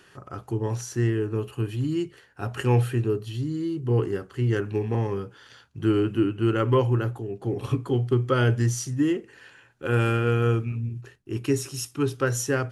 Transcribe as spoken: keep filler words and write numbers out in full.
à commencer notre vie, après on fait notre vie, bon, et après il y a le moment euh, de, de, de la mort où là qu'on qu'on, qu'on peut pas décider. Euh, et qu'est-ce qui se peut se passer après?